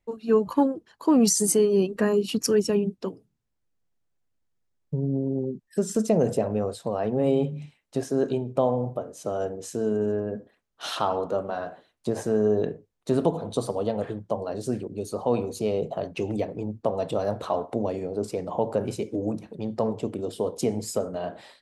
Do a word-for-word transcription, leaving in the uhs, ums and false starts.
有有空空余时间也应该去做一下运动。嗯，是是这样的讲没有错啊，因为就是运动本身是好的嘛，就是就是不管做什么样的运动啦，就是有有时候有些呃有氧运动啊，就好像跑步啊、游泳这些，然后跟一些无氧运动，就比如说健身啊，